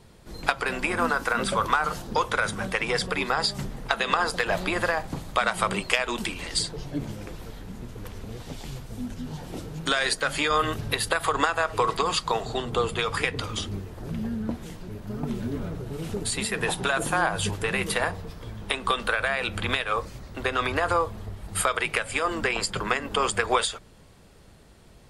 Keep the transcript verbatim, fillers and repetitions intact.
Aprendieron a transformar otras materias primas, además de la piedra, para fabricar útiles. La estación está formada por dos conjuntos de objetos. Si se desplaza a su derecha, encontrará el primero, denominado fabricación de instrumentos de hueso.